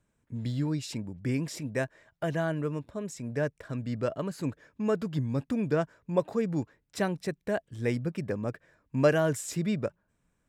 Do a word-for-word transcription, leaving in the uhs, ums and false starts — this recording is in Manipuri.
ꯃꯤꯑꯣꯏꯁꯤꯡꯕꯨ ꯕꯦꯡꯛꯁꯤꯡꯗ ꯑꯔꯥꯟꯕ ꯃꯐꯝꯁꯤꯡꯗ ꯊꯝꯕꯤꯕ ꯑꯃꯁꯨꯡ ꯃꯗꯨꯒꯤ ꯃꯇꯨꯡꯗ ꯃꯈꯣꯏꯕꯨ ꯆꯥꯡꯆꯠꯇ ꯂꯩꯕꯒꯤꯗꯃꯛ ꯃꯔꯥꯜ ꯁꯤꯕꯤꯕ